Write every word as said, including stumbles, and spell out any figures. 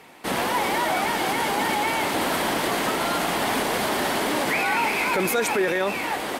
Comme ça, je paye rien.